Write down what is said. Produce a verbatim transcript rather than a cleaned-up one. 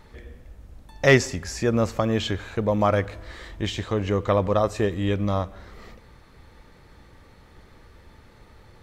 ASICS, jedna z fajniejszych chyba marek, jeśli chodzi o kolaborację i jedna